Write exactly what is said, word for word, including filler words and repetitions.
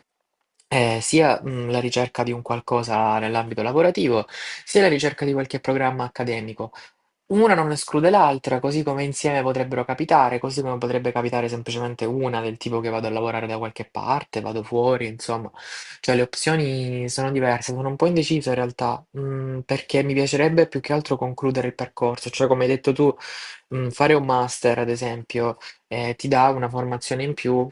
Eh, sia, mhmm, la ricerca di un qualcosa nell'ambito lavorativo, sia la ricerca di qualche programma accademico. Una non esclude l'altra, così come insieme potrebbero capitare, così come potrebbe capitare semplicemente una del tipo che vado a lavorare da qualche parte, vado fuori, insomma. Cioè le opzioni sono diverse, sono un po' indeciso in realtà, mhmm, perché mi piacerebbe più che altro concludere il percorso, cioè come hai detto tu, mhmm, fare un master ad esempio, ehm, ti dà una formazione in più